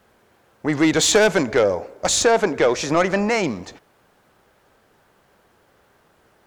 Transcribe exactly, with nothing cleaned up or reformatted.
We read a servant girl. A servant girl, she's not even named.